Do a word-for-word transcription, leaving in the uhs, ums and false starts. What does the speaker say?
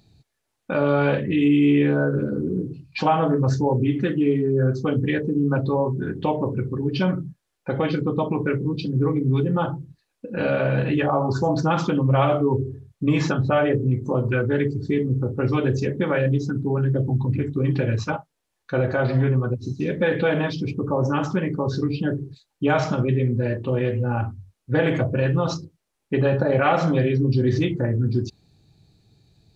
i članovima svoje obitelji, svojim prijateljima to toplo preporučam. Također to toplo preporučam i drugim ljudima. Ja u svom znanstvenom radu nisam savjetnik od velikih firmi koje proizvode cjepiva, ja nisam tu u nekakvom konfliktu interesa kada kažem ljudima da se cijepe. To je nešto što kao znanstvenik, kao stručnjak jasno vidim da je to jedna velika prednost i da je taj razmjer između rizika, između